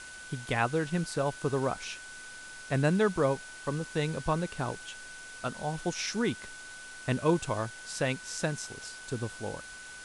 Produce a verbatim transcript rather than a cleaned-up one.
He gathered himself for the rush, and then there broke from the thing upon the couch an awful shriek, and Otar sank senseless to the floor.